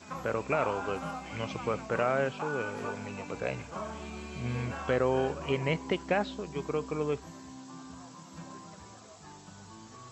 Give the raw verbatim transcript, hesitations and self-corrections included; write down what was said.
Pero claro, pues, no se puede esperar eso de, de un niño pequeño. Mm, pero en este caso yo creo que lo de